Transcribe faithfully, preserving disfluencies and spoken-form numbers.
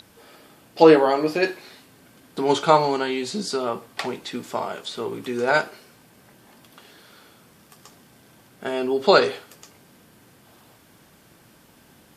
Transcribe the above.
play around with it. The most common one I use is uh, zero point two five, so we do that. And we'll play.